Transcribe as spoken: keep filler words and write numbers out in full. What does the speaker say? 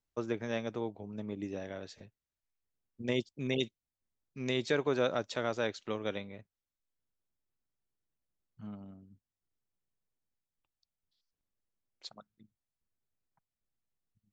रोज देखने जाएंगे तो वो घूमने मिल ही जाएगा वैसे। ने, ने, नेचर को जा- अच्छा खासा एक्सप्लोर करेंगे। हम्म। समझ गई।